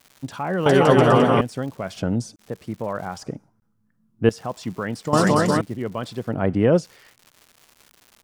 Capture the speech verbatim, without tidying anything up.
entirely around answering questions that people are asking. This helps you brainstorm, brainstorm. give you a bunch of different ideas.